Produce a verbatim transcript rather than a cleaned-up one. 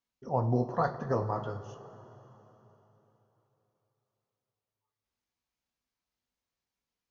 on more practical matters.